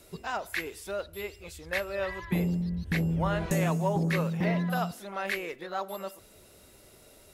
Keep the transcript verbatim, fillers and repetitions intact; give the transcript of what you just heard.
Outfit, suck dick, and she never ever bit. One day I woke up, had thoughts in my head that I wanna f